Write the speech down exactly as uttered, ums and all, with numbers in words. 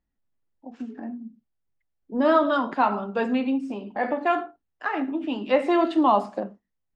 Não, não, calma, dois mil e vinte e cinco. É porque eu. Ah, enfim, esse é o último Oscar.